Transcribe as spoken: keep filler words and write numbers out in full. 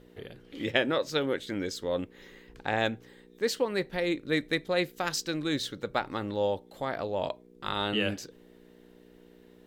Yeah, yeah, not so much in this one. Um, this one they pay they, they play fast and loose with the Batman lore quite a lot, and yeah.